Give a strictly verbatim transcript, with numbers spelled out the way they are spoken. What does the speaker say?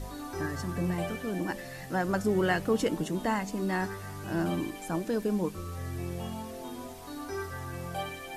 uh, trong tương lai tốt hơn, đúng không ạ? Và mặc dù là câu chuyện của chúng ta trên uh, sóng vê o vê một